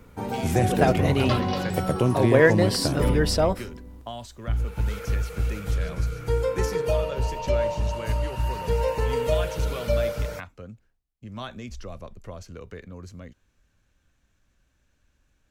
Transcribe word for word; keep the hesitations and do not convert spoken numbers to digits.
without any awareness of yourself. Ask Rafa Benitez for details. This is one of those situations where if you're Fulham, you might as well make it happen. You might need to drive up the price a little bit in order to make